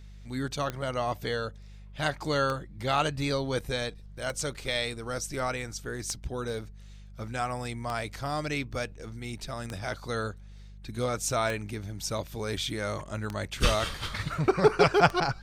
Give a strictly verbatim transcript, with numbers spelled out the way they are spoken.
We were talking about it off air. Heckler, got to deal with it. That's okay. The rest of the audience very supportive of not only my comedy, but of me telling the heckler to go outside and give himself fellatio under my truck.